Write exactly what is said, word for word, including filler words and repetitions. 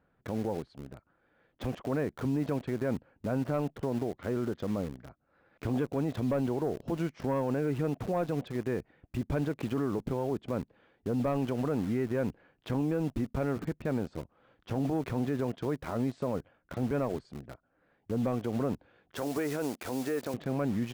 경고하고 있습니다. 정치권의 금리 정책에 대한 난상 토론도 가열될 전망입니다. 경제권이 전반적으로 호주 중앙은행의 현 통화 정책에 대해 비판적 기조를 높여가고 있지만 연방정부는 이에 대한 정면 비판을 회피하면서 정부 경제정책의 당위성을 강변하고 있습니다. 연방정부는 정부의 현 경제정책만 유지